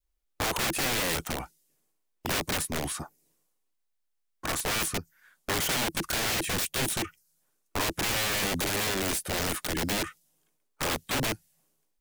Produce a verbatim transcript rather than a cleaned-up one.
Но хотел я этого. Я проснулся. Проснулся, вошел под кроватью штуцер, отправил граненые стволы в коридор, а оттуда